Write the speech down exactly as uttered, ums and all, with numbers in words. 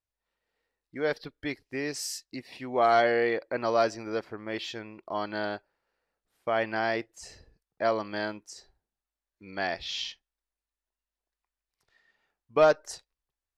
You have to pick this if you are analyzing the deformation on a finite element mesh. But